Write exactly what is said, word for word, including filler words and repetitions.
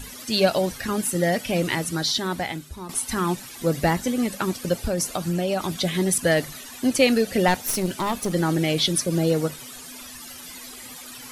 Dear-old councillor came as Mashaba and Parks Town were battling it out for the post of Mayor of Johannesburg. Mthembu collapsed soon after the nominations for mayor were